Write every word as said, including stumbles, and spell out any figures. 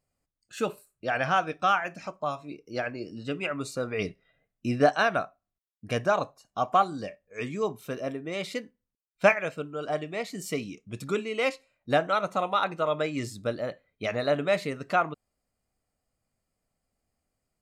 شوف يعني هذه قاعدة حطها في يعني لجميع المستمعين، إذا أنا قدرت أطلع عيوب في الأنيميشن فاعرف إنه الأنيميشن سيء. بتقول لي ليش؟ لأنه أنا ترى ما أقدر أميز بال يعني الأنيميشن إذا كان